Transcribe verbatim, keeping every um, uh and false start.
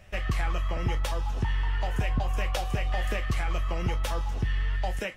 That California purple. Off that, off that, off that, off that California purple. Off that.